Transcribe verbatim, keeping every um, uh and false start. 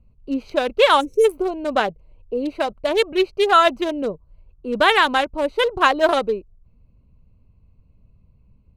ঈশ্বরকে অশেষ ধন্যবাদ এই সপ্তাহে বৃষ্টি হওয়ার জন্য। এবার আমার ফসল ভালো হবে।